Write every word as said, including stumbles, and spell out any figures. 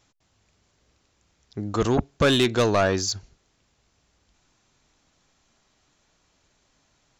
группа лигалайз